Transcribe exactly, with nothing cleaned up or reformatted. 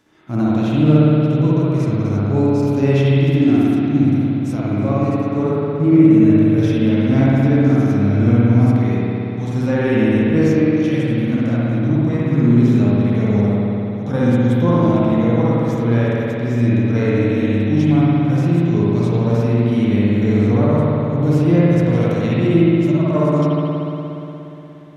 Она уточнила, что был подписан протокол, состоящий из двенадцати пунктов, самый главный из которых – немедленное прекращение огня с девятнадцати ноль-ноль по Москве. После заявления прессы участники контактной группы вернулись в зал переговоров. Украинскую сторону на переговорах представляет экс-президент Украины Леонид Кучма, российскую посол России в Киеве Михаил Зурабов, ОБСЕ госпожа Таня Бери, самопровозглашенная